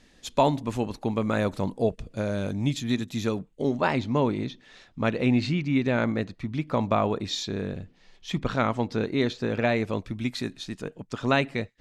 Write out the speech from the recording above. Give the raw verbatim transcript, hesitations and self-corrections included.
Spand bijvoorbeeld komt bij mij ook dan op. Uh, niet zozeer dat die zo onwijs mooi is, maar de energie die je daar met het publiek kan bouwen is uh, super gaaf. Want de eerste rijen van het publiek zit, zitten op de gelijke